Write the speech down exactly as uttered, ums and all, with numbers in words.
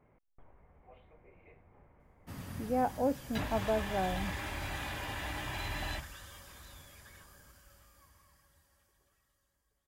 Я очень обожаю.